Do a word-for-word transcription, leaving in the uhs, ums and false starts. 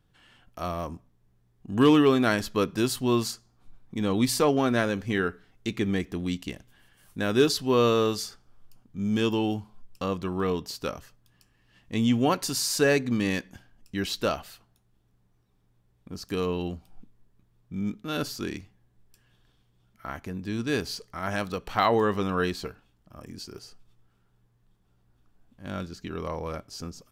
Um, really, really nice. But this was, you know, we sell one at him here. It could make the weekend. Now, this was middle of the road stuff. And you want to segment your stuff. Let's go. Let's see. I can do this. I have the power of an eraser. I'll use this. And I'll just get rid of all of that since